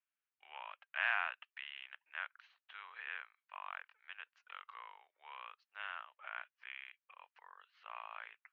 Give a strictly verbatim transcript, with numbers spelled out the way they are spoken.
What had been next to him five minutes ago was now at the upper side.